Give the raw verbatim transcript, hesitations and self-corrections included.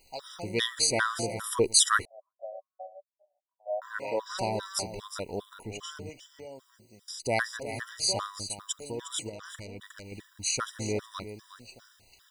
the very sound of a footstep. All silence upon that old Christian. Stopped out of silence with close round head and shut